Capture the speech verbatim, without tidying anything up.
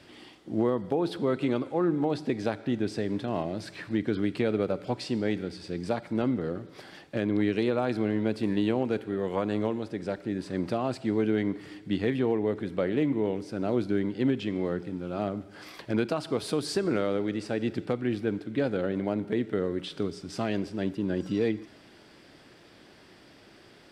were both working on almost exactly the same task because we cared about approximate versus exact number. And we realized when we met in Lyon that we were running almost exactly the same task. You were doing behavioral work with bilinguals, and I was doing imaging work in the lab. And the tasks were so similar that we decided to publish them together in one paper, which was Science nineteen ninety-eight.